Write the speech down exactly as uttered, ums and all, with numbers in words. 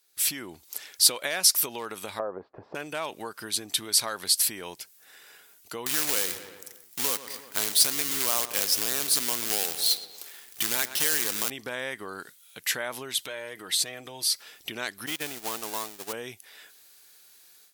few. So ask the Lord of the harvest to send out workers into his harvest field. Go your way. Look, I am sending you out as lambs among wolves. Do not carry a money bag or a traveler's bag or sandals. Do not greet anyone along the way.